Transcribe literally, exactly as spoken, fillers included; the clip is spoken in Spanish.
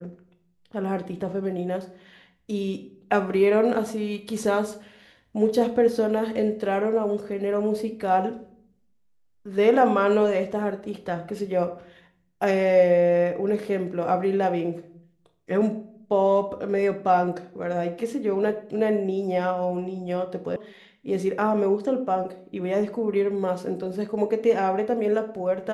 a las artistas femeninas y abrieron así, quizás muchas personas entraron a un género musical de la mano de estas artistas, qué sé yo. Eh, un ejemplo, Avril Lavigne. Es un pop medio punk, ¿verdad? Y qué sé yo, una, una niña o un niño te puede y decir, ah, me gusta el punk y voy a descubrir más. Entonces como que te abre también la puerta